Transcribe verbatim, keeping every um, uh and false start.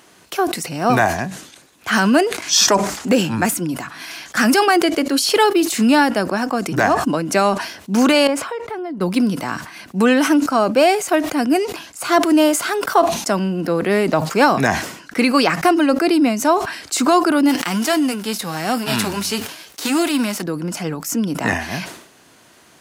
켜두세요. 네. 다음은 시럽. 네, 음. 맞습니다. 강정 만들 때 또 시럽이 중요하다고 하거든요. 네. 먼저 물에 설탕을 녹입니다. 물 한 컵에 설탕은 사분의 삼 컵 정도를 넣고요. 네. 그리고 약한 불로 끓이면서 주걱으로는 안 젓는 게 좋아요. 그냥 음. 조금씩 기울이면서 녹이면 잘 녹습니다. 네.